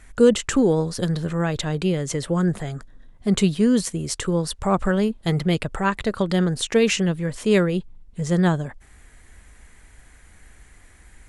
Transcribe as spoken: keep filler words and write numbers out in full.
Good tools and the right ideas is one thing, and to use these tools properly and make a practical demonstration of your theory is another.